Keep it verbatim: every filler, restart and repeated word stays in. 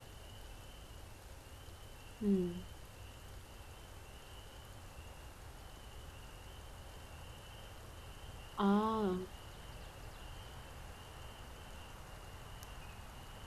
음. 아.